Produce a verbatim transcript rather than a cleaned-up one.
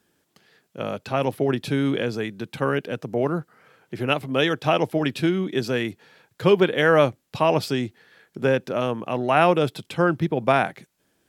uh, Title forty-two as a deterrent at the border. If you're not familiar, Title forty-two is a COVID-era policy that um, allowed us to turn people back